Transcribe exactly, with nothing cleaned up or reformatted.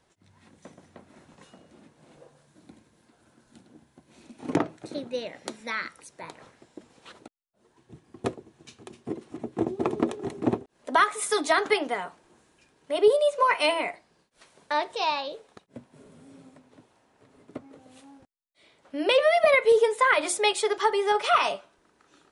Okay, there. That's better. The box is still jumping, though. Maybe he needs more air. Okay. Maybe we better peek inside just to make sure the puppy's okay.